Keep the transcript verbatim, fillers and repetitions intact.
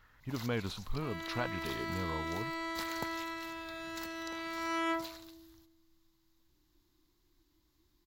He'd have made a superb tragedy at Nero Wood.